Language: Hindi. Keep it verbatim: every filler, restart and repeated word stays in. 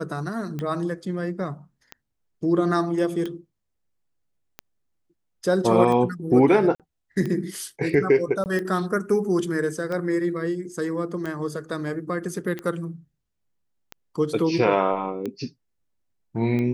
बताना रानी लक्ष्मीबाई का पूरा नाम या फिर। चल छोड़, हाँ इतना बहुत है। पूरा ना। इतना बहुत है। अब एक काम कर, तू पूछ मेरे से, अगर मेरी भाई सही हुआ तो मैं, हो सकता है मैं भी पार्टिसिपेट कर लूं, कुछ तो भी अच्छा। तो।